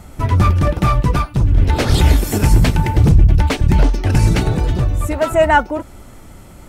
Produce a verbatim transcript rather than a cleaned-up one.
Shiv Sena